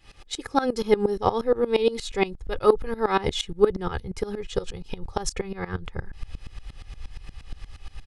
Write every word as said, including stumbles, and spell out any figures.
She clung to him with all her remaining strength, but open her eyes she would not until her children came clustering around her.